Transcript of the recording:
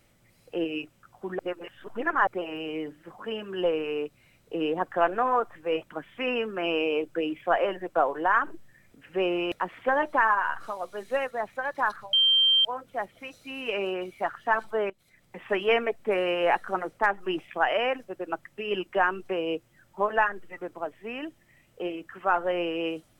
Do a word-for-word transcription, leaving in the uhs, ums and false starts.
וסוכנים למעט זוכים להקרנות ופרסים בישראל ובעולם, והסרט האחרון, וזה, והסרט האחרון שעשיתי, שעכשיו מסיים את הקרנותיו בישראל, ובמקביל גם בהולנד ובברזיל, כבר